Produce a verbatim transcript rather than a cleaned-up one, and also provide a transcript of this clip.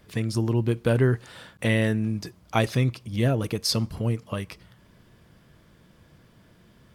things a little bit better. And I think, yeah, like at some point, like